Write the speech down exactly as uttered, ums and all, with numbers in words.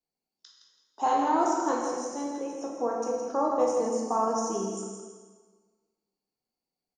Penrose consistently supported pro-business policies.